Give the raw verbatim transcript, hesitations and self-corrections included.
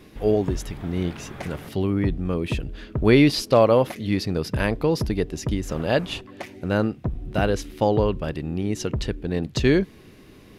all these techniques in a fluid motion, where you start off using those ankles to get the skis on edge, and then that is followed by the knees are tipping in too,